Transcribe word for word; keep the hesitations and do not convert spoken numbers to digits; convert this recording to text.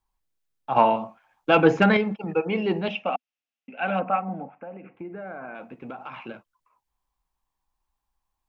آه. لأ بس أنا يمكن باميل للناشفة أ بيبقى لها طعم مختلف كده بتبقى أحلى.